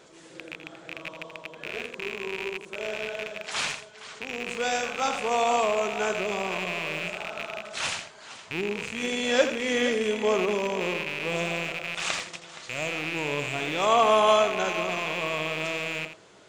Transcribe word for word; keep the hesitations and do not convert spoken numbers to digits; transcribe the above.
کوفه وفا نداشت، کوفی بی مروت شرم و حیا نداشت.